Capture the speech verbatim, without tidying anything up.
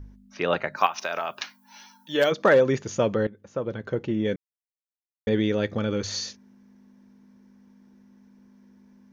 feel like I coughed that up. Yeah, it was probably at least a sub, or, a sub and a cookie, and maybe like one of those